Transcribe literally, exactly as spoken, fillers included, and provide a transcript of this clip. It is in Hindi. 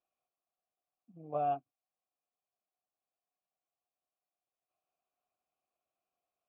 वाह!